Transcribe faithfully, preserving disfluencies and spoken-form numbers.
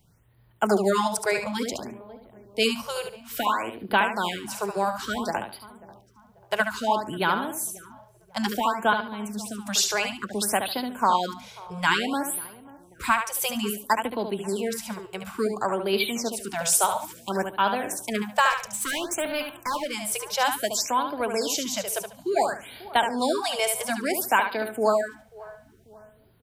of the world's great religion. They include five guidelines for moral conduct that are called yamas, and the five guidelines for some restraint or perception called niyamas. Practicing these ethical behaviors can improve our relationships with ourselves and with others. And in fact, scientific evidence suggests that stronger relationships support that loneliness is a risk factor for